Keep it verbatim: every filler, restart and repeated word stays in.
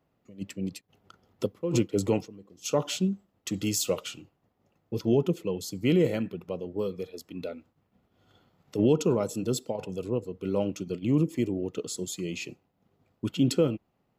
twenty twenty-two. The project has gone from a construction to destruction, with water flow severely hampered by the work that has been done. The water rights in this part of the river belong to the Leeudoringstad Water Association, which in turn